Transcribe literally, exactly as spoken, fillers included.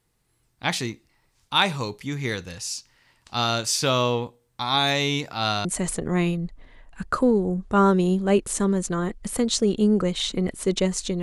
Actually, I hope you hear this. Uh, so I... Uh... Incessant rain. A cool, balmy, late summer's night, essentially English in its suggestion